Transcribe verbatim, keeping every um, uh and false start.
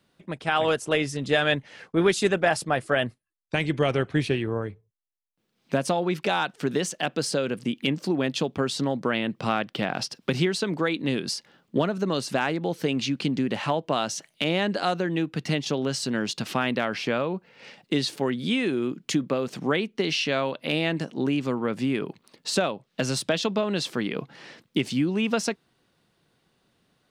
Michalowicz, ladies and gentlemen. We wish you the best, my friend. Thank you, brother. Appreciate you, Rory. That's all we've got for this episode of the Influential Personal Brand Podcast. But here's some great news. One of the most valuable things you can do to help us and other new potential listeners to find our show is for you to both rate this show and leave a review. So, as a special bonus for you, if you leave us a